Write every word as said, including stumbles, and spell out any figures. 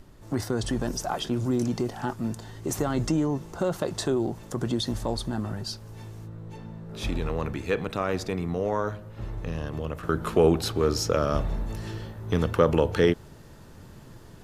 refers to events that actually really did happen. It's the ideal, perfect tool for producing false memories. She didn't want to be hypnotized anymore, and one of her quotes was uh, in the Pueblo paper.